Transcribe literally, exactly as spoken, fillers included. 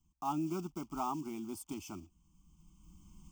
Angad پیپرام railway station.